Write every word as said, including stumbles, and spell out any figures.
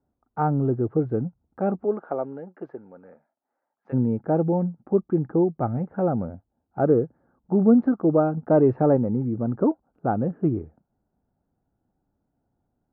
आं लोगोफोरजों कारपुल खालामनो गोजोन मोनो। जोंनि कार्बन फुटप्रिन्टखौ बाङाइ खालामो आरो गुबुन सोरखौबा गारि सालायनायनि बिबानखौ लानो होयो।